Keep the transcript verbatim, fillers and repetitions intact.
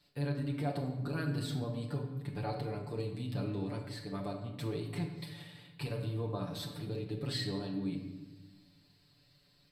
Era dedicato a un grande suo amico, che peraltro era ancora in vita allora, che si chiamava Nick Drake, che era vivo ma soffriva di depressione. Lui